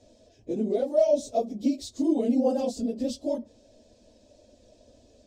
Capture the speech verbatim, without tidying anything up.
And whoever else of the Geeks crew, or anyone else in the Discord,